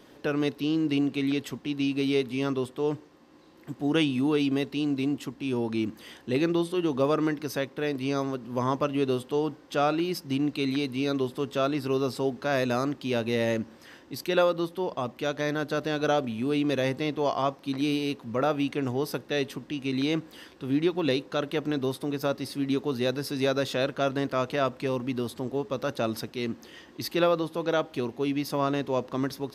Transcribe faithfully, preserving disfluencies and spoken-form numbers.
Sector में तीन दिन के लिए छुट्टी दी गई है। जी हाँ दोस्तों, पूरे यूएई में तीन दिन छुट्टी होगी। लेकिन दोस्तों जो गवर्नमेंट के सेक्टर हैं, जी हाँ, वहाँ पर जो है दोस्तों चालीस दिन के लिए, जी हाँ दोस्तों, चालीस रोज़ा शोक का ऐलान किया गया है। इसके अलावा दोस्तों आप क्या कहना चाहते हैं? अगर आप यूएई में रहते हैं तो आपके लिए एक बड़ा वीकेंड हो सकता है छुट्टी के लिए। तो वीडियो को लाइक करके अपने दोस्तों के साथ इस वीडियो को ज़्यादा से ज़्यादा शेयर कर दें ताकि आपके और भी दोस्तों को पता चल सके। इसके अलावा दोस्तों अगर आपके और कोई भी सवाल हैं तो आप कमेंट्स बॉक्स